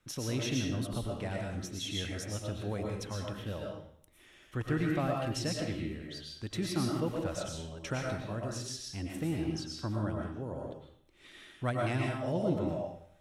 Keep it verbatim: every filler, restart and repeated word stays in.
Isolation in most public gatherings this year has left a void that's hard to fill. For thirty-five consecutive years, the Tucson Folk Festival attracted artists and fans from around the world. Right now, all involved